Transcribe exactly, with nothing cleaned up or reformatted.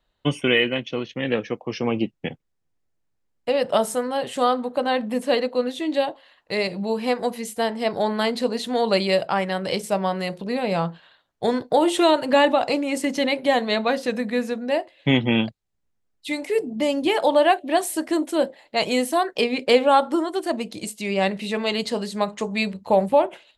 Uzun süre evden çalışmaya da çok hoşuma gitmiyor. Evet, aslında şu an bu kadar detaylı konuşunca e, bu hem ofisten hem online çalışma olayı aynı anda eş zamanlı yapılıyor ya. On, o şu an galiba en iyi seçenek gelmeye başladı gözümde. Hı hı. Çünkü denge olarak biraz sıkıntı. Yani insan evi, ev rahatlığını da tabii ki istiyor. Yani pijama ile çalışmak çok büyük bir konfor.